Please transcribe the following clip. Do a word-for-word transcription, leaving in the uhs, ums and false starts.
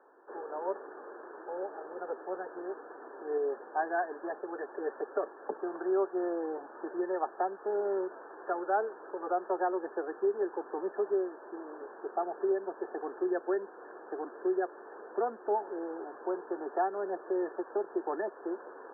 una voz o alguna persona que eh, haga el viaje por este sector. Este es un río que, que tiene bastante caudal, por lo tanto acá lo que se requiere y el compromiso que, que, que estamos pidiendo es que se construya puente, se construya pronto eh, un puente mecano en este sector que conecte